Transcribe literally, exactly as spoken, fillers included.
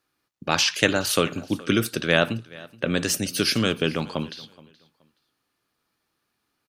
Waschkeller sollten gut belüftet werden, damit es nicht zur Schimmelbildung kommt.